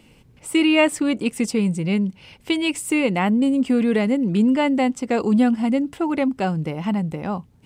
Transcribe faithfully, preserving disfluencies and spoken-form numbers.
시리아 스윗 익스체인지는 피닉스 난민 교류라는 민간단체가 운영하는 프로그램 가운데 하나인데요.